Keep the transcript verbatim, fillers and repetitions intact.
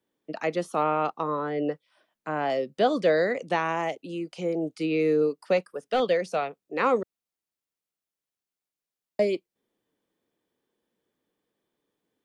I just saw on uh, Builder that you can do quick with Builder. So now I'm